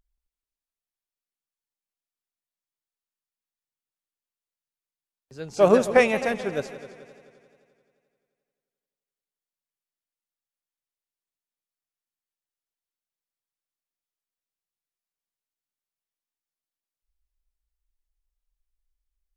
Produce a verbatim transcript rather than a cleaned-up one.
So who's paying attention to this?